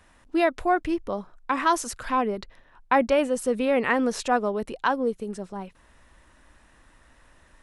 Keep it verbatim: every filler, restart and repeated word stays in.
We are poor people. Our house is crowded. Our days a severe and endless struggle with the ugly things of life.